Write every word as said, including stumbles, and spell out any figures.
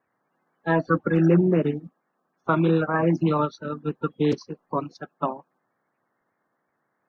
As a preliminary, familiarize yourself with the basic concept of